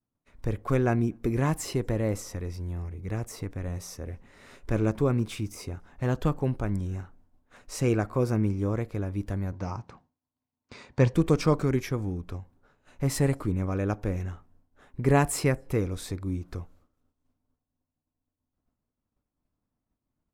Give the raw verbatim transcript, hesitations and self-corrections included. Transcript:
per quella mi- grazie per essere, Signore, grazie per essere, per la tua amicizia e la tua compagnia. Sei la cosa migliore che la vita mi ha dato. Per tutto ciò che ho ricevuto, essere qui ne vale la pena. Grazie a te l'ho seguito.